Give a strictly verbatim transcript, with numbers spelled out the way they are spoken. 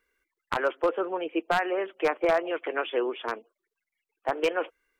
a los pozos municipales que hace años que no se usan. También los